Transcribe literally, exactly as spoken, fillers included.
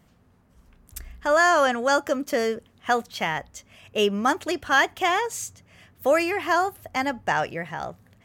Hello and welcome to Health Chat, a monthly podcast for your health and about your health.